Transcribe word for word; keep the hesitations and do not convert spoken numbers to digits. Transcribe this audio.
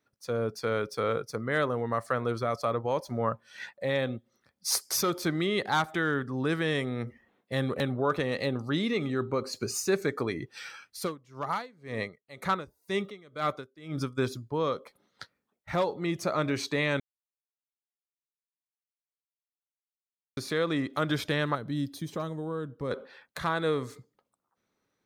to to to to Maryland, where my friend lives outside of Baltimore. And so to me, after living and and working and reading your book specifically, so driving and kind of thinking about the themes of this book helped me to understand. Necessarily understand might be too strong of a word, but kind of